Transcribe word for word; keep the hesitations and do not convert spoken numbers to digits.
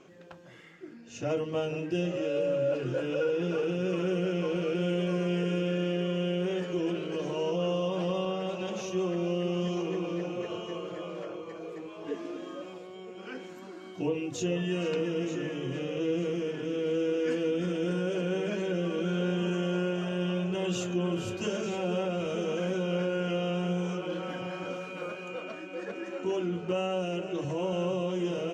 şرمنده گلها نشد غنچه نشکفته گلبرگ‌های